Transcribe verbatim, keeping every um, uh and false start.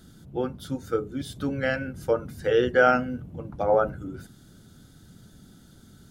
und zu Verwüstungen von Feldern und Bauernhöfen.